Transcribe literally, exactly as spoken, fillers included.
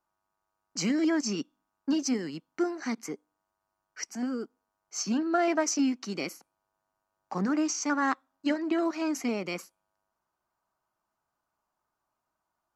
じゅうよじにじゅういっぷん発、普通、新前橋行きです。この列車はよん両編成です。